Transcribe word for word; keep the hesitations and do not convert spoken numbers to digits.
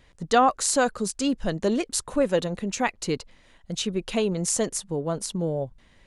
The dark circles deepened, the lips quivered and contracted, and she became insensible once more.